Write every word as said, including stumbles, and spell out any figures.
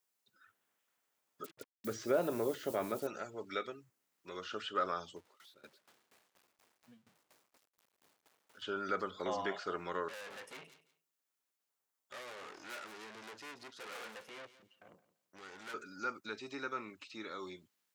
بس بقى لمّا باشرب عامةً قهوة بلبن، ما باشربش بقى معاها سُكّر ساعتها. إمم. عشان اللبن خلاص آه. بيكسر المرارة. آآ لاتيه؟ آه، لأ يعني اللاتيه دي بصراحة اللاتيه ما الل اللب لاتيه دي لبن كتير أوي.